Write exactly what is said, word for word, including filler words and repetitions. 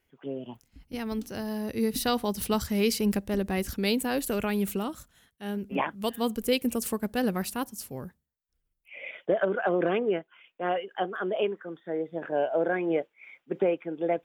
te kleuren. Ja, want uh, u heeft zelf al de vlag gehesen in Capelle bij het gemeentehuis, de oranje vlag. Um, ja. wat, wat betekent dat voor Capelle? Waar staat dat voor? De or- oranje, ja, aan, aan de ene kant zou je zeggen, oranje betekent let